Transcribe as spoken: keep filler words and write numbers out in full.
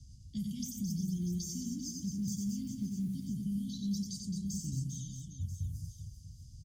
Aquestes devaluacions aconseguien fer competitives les exportacions.